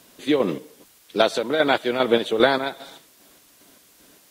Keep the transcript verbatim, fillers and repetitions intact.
La Asamblea Nacional Venezolana